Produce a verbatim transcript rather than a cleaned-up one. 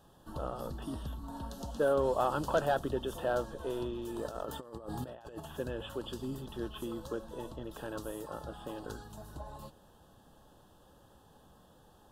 uh, piece. So uh, I'm quite happy to just have a uh, sort of a matted finish, which is easy to achieve with any kind of a, a sander.